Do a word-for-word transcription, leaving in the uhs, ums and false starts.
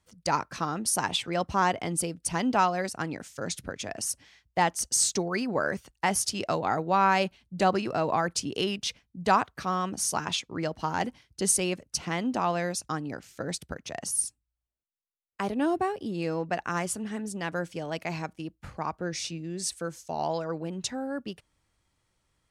dot com slash realpod and save ten dollars on your first purchase. That's Storyworth, S T O R Y W O R T H dot com slash realpod to save ten dollars on your first purchase. I don't know about you, but I sometimes never feel like I have the proper shoes for fall or winter because